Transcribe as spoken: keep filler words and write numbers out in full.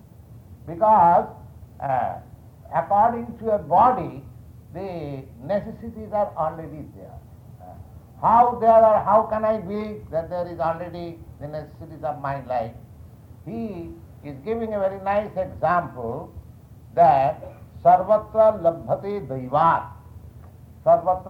Because uh, according to your body, the necessities are already there. Uh, how there are, how can I be that there is already the necessities of my life? He is giving a very nice example that sarvatra labhate daivat. Sarvatra